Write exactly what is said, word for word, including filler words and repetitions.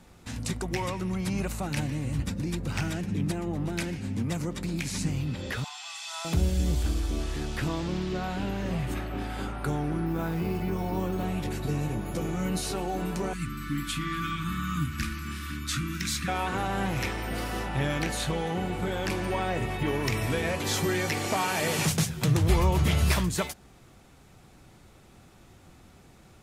Take the world and redefine it. Leave behind your narrow mind. You'll never be the same. Come alive, come alive. Go and ride your light. Let it burn so bright. Reaching up to the sky, and it's open wide. You're electrified, and the world becomes a